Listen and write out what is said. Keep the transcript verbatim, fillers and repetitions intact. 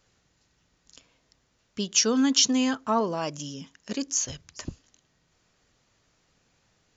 печеночные оладьи рецепт